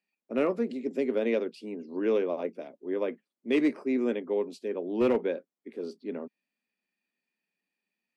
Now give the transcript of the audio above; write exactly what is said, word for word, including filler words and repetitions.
And I don't think you can think of any other teams really like that. We're like maybe Cleveland and Golden State a little bit because, you know,